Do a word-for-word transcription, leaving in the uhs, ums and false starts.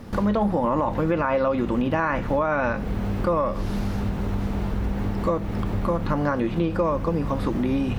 ก็ไม่ต้องห่วงแล้วหรอกไม่เป็นไรเราอยู่ตรงนี้ได้เพราะว่าก็ก็ก็ทำงานอยู่ที่นี่ก็ก็มีความสุขดี